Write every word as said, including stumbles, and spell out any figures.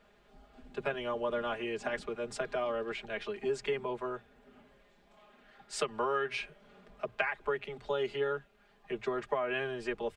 depending on whether or not he attacks with Insectile or Evolution actually is game over. Submerge, a back-breaking play here. If George brought it in and he's able to